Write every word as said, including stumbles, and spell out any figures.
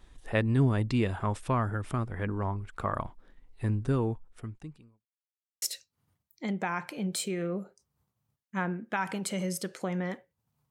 had no idea how far her father had wronged Carl, and though from thinking and back into um, back into his deployment